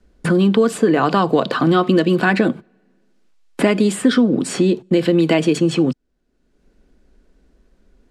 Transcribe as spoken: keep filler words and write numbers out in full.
曾经多次聊到过糖尿病的并发症，在第四十五期内分泌代谢星期五